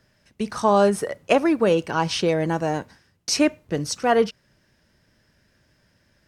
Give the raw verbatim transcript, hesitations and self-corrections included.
because every week I share another tip and strategy